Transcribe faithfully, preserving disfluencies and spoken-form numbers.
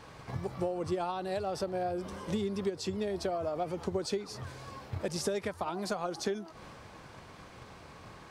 hvor de har en alder, som er lige inden de bliver teenager, eller i hvert fald pubertet, at de stadig kan fange sig og holde til.